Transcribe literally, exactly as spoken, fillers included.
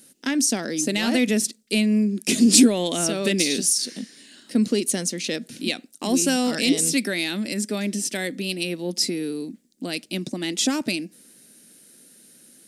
I'm sorry. So what? Now they're just in control of so the news. Just complete censorship. Yep. Also, Instagram in. is going to start being able to like implement shopping.